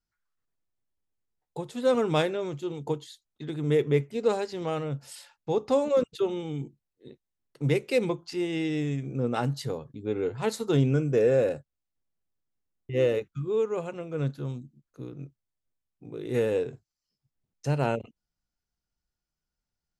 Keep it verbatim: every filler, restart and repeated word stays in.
고추장을 많이 넣으면 좀 고추 이렇게 매, 맵기도 하지만은 보통은 좀 맵게 먹지는 않죠. 이거를 할 수도 있는데 예, 그거로 하는 거는 좀 그 뭐 예, 잘 안.